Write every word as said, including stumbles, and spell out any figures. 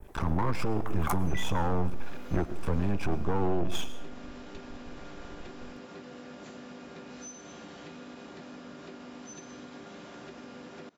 commercial is going to solve your financial goals.